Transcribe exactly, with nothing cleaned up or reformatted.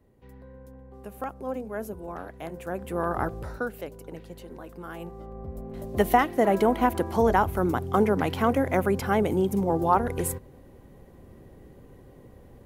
The front-loading reservoir and dreg drawer are perfect in a kitchen like mine. The fact that I don't have to pull it out from my, under my counter every time it needs more water is